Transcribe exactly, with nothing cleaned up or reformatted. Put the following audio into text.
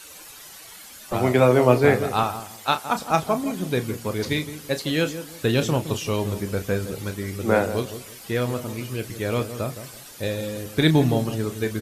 Έχουμε και τα δύο μαζί. Α, α, ας, ας πάμε λίγο στο Daybreak φορ, γιατί έτσι κι αλλιώς τελειώσαμε από το show με την Bethesda, με την Xbox, και είπαμε θα μιλήσουμε για επικαιρότητα. Ε, πριν μπούμε όμως για το Daybreak